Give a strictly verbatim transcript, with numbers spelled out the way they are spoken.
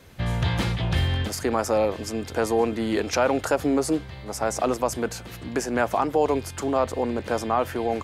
Drehmeister sind Personen, die Entscheidungen treffen müssen. Das heißt, alles, was mit ein bisschen mehr Verantwortung zu tun hat und mit Personalführung,